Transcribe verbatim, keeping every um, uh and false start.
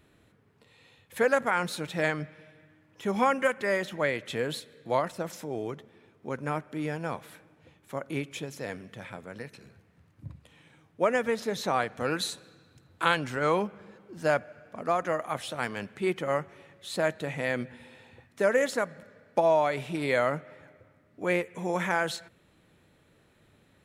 Philip answered him, two hundred days' wages worth of food would not be enough for each of them to have a little. One of his disciples, Andrew, the brother of Simon Peter, said to him, there is a boy here who has